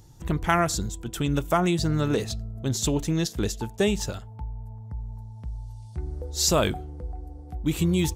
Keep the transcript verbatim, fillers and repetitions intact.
comparisons between the values in the list when sorting this list of data. So, we can use